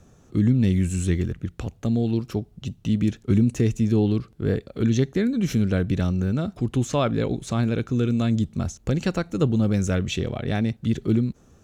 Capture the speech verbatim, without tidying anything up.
ölümle yüz yüze gelir. Bir patlama olur, çok ciddi bir ölüm tehdidi olur ve öleceklerini düşünürler bir anlığına. Kurtulsalar bile o sahneler akıllarından gitmez. Panik Atak'ta da buna benzer bir şey var. Yani bir ölüm